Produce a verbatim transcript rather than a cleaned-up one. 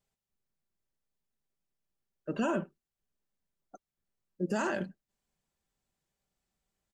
Total, total.